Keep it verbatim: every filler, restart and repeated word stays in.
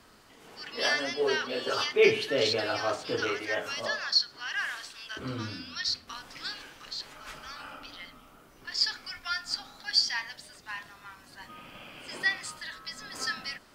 Yəni qoymayacaq. beş dəqiqəni haqq edirəm. Azərbaycan aşıqları arasında tanınmış adlı aşıqlardan biri. Aşıq Qurban, çox xoş gəlibsiz proqramımıza. Sizdən istirik bizim üçün bir